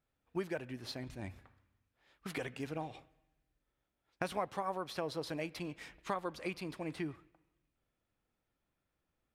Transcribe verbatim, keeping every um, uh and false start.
We've got to do the same thing. We've got to give it all. That's why Proverbs tells us in eighteen, Proverbs eighteen twenty-two,